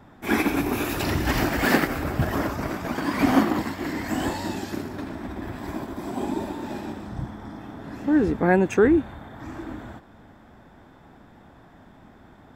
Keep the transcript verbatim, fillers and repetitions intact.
Where is he? Behind the tree?